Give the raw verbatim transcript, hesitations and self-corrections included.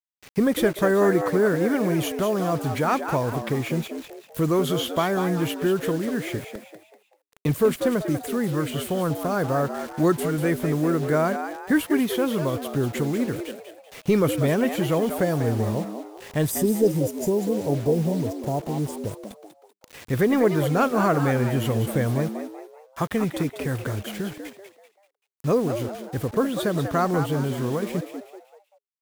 He makes that priority clear even when he's spelling out the job qualifications for those aspiring to spiritual leadership. In First Timothy three, verses four and five, our word for today from the Word of God, here's what he says about spiritual leaders. He must manage his own family well and see that his children obey him with proper respect. If anyone does not know how to manage his own family, how can he take care of God's church? In other words, if a person's having problems in his relationship,